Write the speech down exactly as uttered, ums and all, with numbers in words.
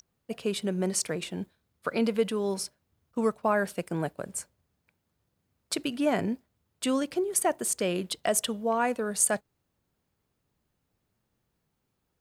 medication administration for individuals who require thickened liquids. To begin, Julie, can you set the stage as to why there is such